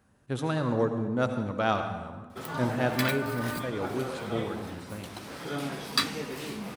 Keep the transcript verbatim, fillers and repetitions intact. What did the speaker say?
His landlord knew nothing about him and had made him pay a week's board in advance.